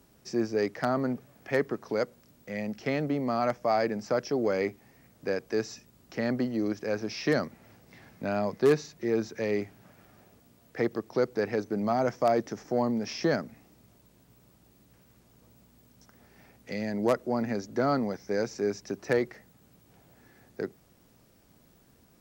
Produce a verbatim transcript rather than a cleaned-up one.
This is a common paper clip and can be modified in such a way that this can be used as a shim. Now, this is a paper clip that has been modified to form the shim. And what one has done with this is to take the